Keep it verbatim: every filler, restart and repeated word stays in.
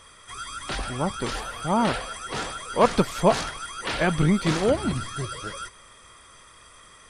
What the fuck? What the fuck? Er bringt ihn um.